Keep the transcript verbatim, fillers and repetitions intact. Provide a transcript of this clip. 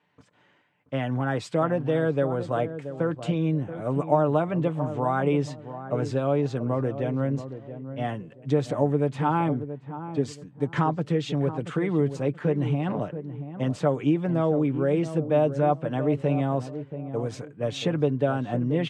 And when I started there, there was like thirteen or eleven different varieties of azaleas and rhododendrons. And just over the time, just the competition with the tree roots, they couldn't handle it. And so even though we raised the beds up and everything else, it was that should have been done initially.